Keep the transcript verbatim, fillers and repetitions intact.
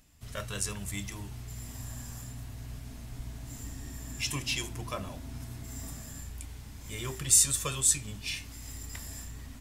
Está trazendo um vídeo instrutivo para o canal. E aí eu preciso fazer o seguinte: